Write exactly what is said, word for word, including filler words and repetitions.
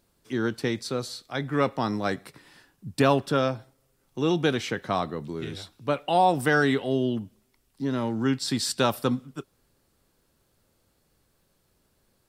irritates us. I grew up on like Delta, a little bit of Chicago blues, yeah. but all very old, you know, rootsy stuff. The, the